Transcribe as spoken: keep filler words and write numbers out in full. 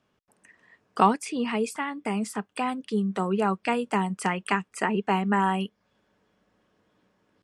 嗰次喺山頂十間見到有雞蛋仔格仔餅賣